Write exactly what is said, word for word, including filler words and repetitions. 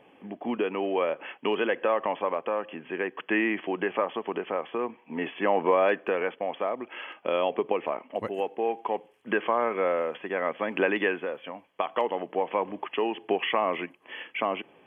beaucoup de nos, euh, nos électeurs conservateurs qui diraient, écoutez, il faut défaire ça, il faut défaire ça, mais si on veut être responsable, euh, on ne peut pas le faire. On ne ouais. pourra pas comp- défaire euh, C quarante-cinq de la légalisation. Par contre, on va pouvoir faire beaucoup de choses pour changer. Changer